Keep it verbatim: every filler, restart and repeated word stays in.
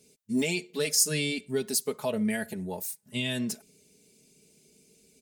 Nate Blakeslee wrote this book called American Wolf. And